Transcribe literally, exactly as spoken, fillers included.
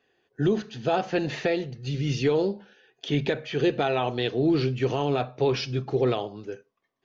Luftwaffenfeld-Division qui est capturé par l'Armée rouge durant la Poche de Courlande.